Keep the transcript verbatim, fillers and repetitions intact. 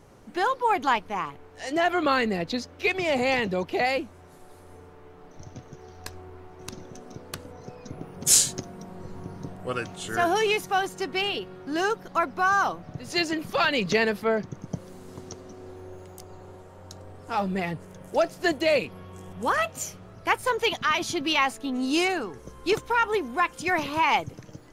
billboard like that? Uh, never mind that. Just give me a hand, okay? What a jerk. So who are you supposed to be? Luke or Bo? This isn't funny, Jennifer. Oh, man. What's the date? What? That's something I should be asking you. You've probably wrecked your head.